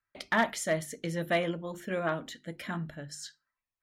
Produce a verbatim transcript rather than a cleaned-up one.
Access is available throughout the campus.